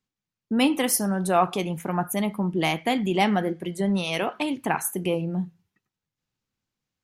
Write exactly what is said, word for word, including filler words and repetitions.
Mentre sono giochi ad informazione completa Il dilemma del prigioniero e Il Trust Game.